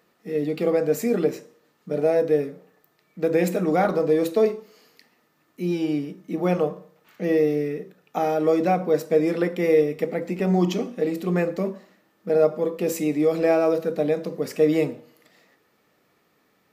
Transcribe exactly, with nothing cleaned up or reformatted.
Eh, yo quiero bendecirles, ¿verdad? Desde, desde este lugar donde yo estoy. Y, y bueno, eh, a Loida pues pedirle que, que practique mucho el instrumento, ¿verdad? Porque si Dios le ha dado este talento, pues qué bien.